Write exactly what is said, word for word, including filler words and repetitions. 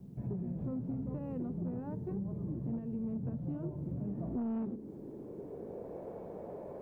Consiste en hospedaje, en alimentación y